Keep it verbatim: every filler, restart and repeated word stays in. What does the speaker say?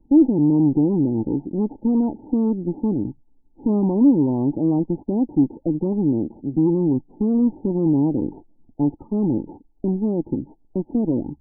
These are mundane matters which cannot save the city. Ceremonial laws are like the statutes of governments dealing with purely civil matters, as commerce, inheritance, et cetera.